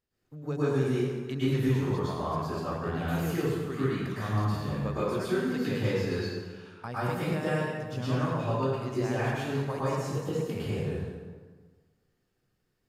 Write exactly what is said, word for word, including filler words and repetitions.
Whether the individual responses are pretty, feels pretty constant, but, but certainly the cases, I think that the general public is actually quite sophisticated.